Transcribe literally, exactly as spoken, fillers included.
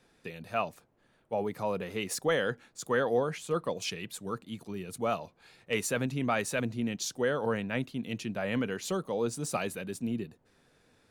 and health. While we call it a Hay square, square or circle shapes work equally as well. A seventeen by seventeen inch square or a nineteen inch in diameter circle is the size that is needed.